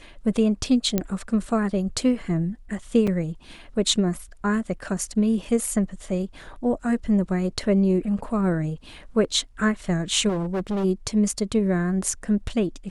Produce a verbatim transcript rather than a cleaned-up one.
with the intention of confiding to him a theory which must either cost me his sympathy or open the way to a new inquiry, which I felt sure would lead to Mister Durand's complete